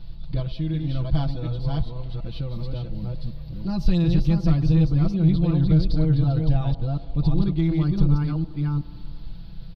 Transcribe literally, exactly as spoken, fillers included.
Got to shoot it, you know, pass it. I showed on step one. Not saying it's against Isaiah, but you know, he's one of your best players without a doubt. But to win a game like tonight,